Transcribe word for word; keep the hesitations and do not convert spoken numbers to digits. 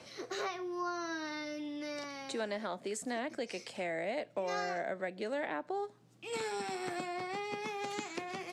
I want. Do you want a healthy snack like a carrot or no. a regular apple? No.